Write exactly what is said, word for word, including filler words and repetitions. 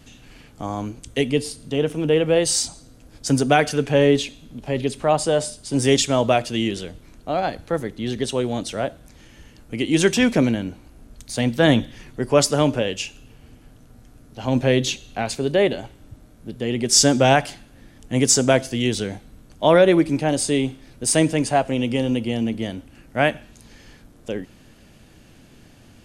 Um, it gets data from the database, sends it back to the page, the page gets processed, sends the H T M L back to the user. All right, perfect. The user gets what he wants, right? We get user two coming in. Same thing. Request the home page. The home page asks for the data. The data gets sent back, and it gets sent back to the user. Already we can kind of see the same thing's happening again and again and again, right? They're